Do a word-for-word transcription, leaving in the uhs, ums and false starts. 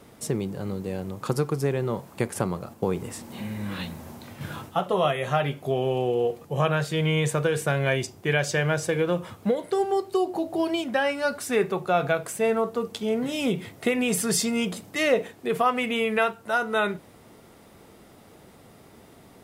セミなのであの家族連れのお客様が多いですね。はい、あとはやはりこうお話に里吉さんが言ってらっしゃいましたけど、もともとここに大学生とか学生の時にテニスしに来て、でファミリーになったなんて